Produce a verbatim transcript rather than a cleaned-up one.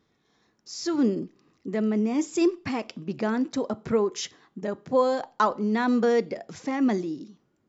Soon the menacing pack began to approach the poor outnumbered family.